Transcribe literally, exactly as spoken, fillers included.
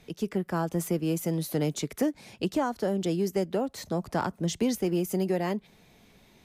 iki virgül kırk altı seviyesinin üstüne çıktı. İki hafta önce yüzde dört virgül altmış bir seviyesini gören